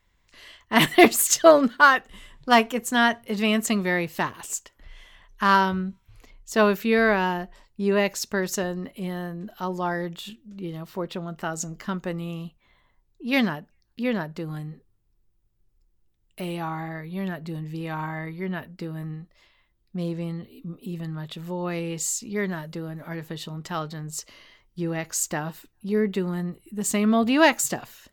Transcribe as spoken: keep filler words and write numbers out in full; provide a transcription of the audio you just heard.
And they're still not, like, it's not advancing very fast. Um, so if you're a U X person in a large, you know, Fortune one thousand company, you're not, you're not doing A R, you're not doing V R, you're not doing maybe even much voice, you're not doing artificial intelligence U X stuff, you're doing the same old U X stuff.